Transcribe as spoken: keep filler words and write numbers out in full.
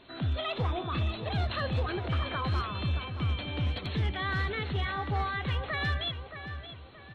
你来管我嘛？你让他做那个大刀吧。